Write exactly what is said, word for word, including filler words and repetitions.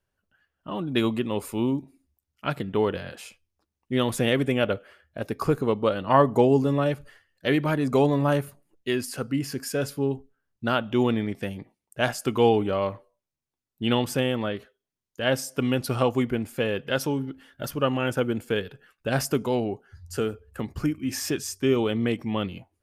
I don't need to go get no food. I can DoorDash. You know what I'm saying? Everything at a at the click of a button. Our goal in life, everybody's goal in life is to be successful, not doing anything. That's the goal, y'all. You know what I'm saying? Like, that's the mental health we've been fed. That's what we, that's what our minds have been fed. That's the goal, to completely sit still and make money.